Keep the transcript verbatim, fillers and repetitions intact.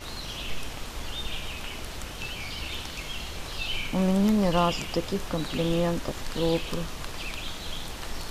У меня ни разу таких комплиментов теплых